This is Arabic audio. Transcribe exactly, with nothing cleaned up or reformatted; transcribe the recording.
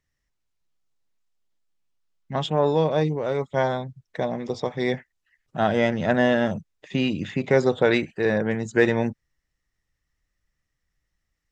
ما شاء الله، أيوه أيوه فعلا الكلام ده صحيح. آه يعني أنا في في كذا طريق آه بالنسبة لي ممكن